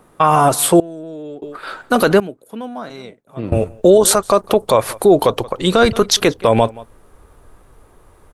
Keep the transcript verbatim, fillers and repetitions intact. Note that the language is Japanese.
ああ、そう。なんかでもこの前、あうん。の、大阪とか福岡とか意外とチケット余っ